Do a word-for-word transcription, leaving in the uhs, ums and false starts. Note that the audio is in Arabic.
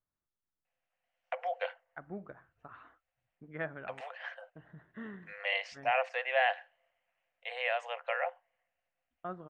أبوجا. ابوجا صح. جامد ابوجا. أبوجا. ماشي، ماشي. تعرف تقولي بقى ايه هي أصغر قارة؟ اصغر